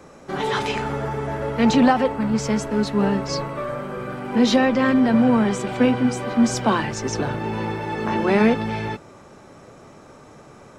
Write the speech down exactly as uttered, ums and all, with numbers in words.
I love you. Don't you love it when he says those words? Le Jardin d'Amour is the fragrance that inspires his love. I wear it